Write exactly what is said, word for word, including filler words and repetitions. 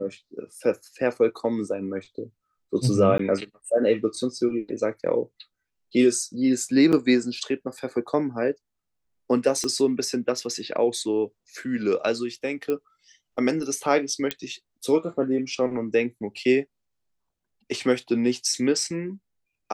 möchte, ver vervollkommen sein möchte, sozusagen. Mhm. Also seine Evolutionstheorie sagt ja auch, jedes, jedes Lebewesen strebt nach Vervollkommenheit. Und das ist so ein bisschen das, was ich auch so fühle. Also ich denke, am Ende des Tages möchte ich zurück auf mein Leben schauen und denken, okay, ich möchte nichts missen,